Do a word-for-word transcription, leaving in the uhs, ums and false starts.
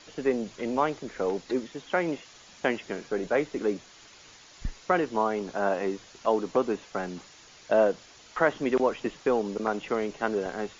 in, in mind control, it was a strange, strange occurrence really. Basically, a friend of mine, uh, his older brother's friend, uh, pressed me to watch this film, The Manchurian Candidate, and it's